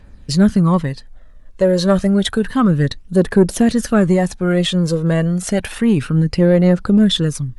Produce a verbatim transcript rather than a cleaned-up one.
is nothing of it. There is nothing which could come of it that could satisfy the aspirations of men set free from the tyranny of commercialism.